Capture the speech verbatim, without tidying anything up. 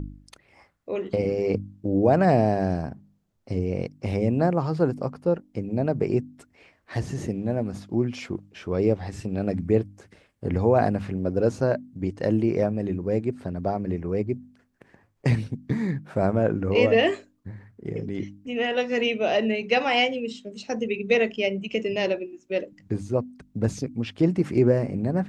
قولي. آه وانا آه هي انها اللي حصلت اكتر ان انا بقيت حاسس ان انا مسؤول شو شويه، بحس ان انا كبرت. اللي هو انا في المدرسه بيتقال لي اعمل الواجب فانا بعمل الواجب. فاهمه اللي ايه هو ده؟ يعني. دي نقلة غريبة ان الجامعة يعني مش مفيش حد بيجبرك، يعني دي كانت النقلة بالنسبة لك. بالظبط، بس مشكلتي في ايه بقى ان انا